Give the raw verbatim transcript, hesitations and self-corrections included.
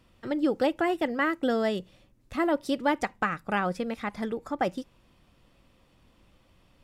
มันอยู่ใกล้ๆกันมากเลยถ้าเราคิดว่าจากปากเราใช่ไหมคะทะลุเข้าไปที่